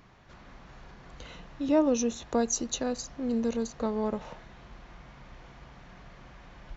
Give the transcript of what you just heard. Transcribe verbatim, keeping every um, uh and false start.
я ложусь спать сейчас не до разговоров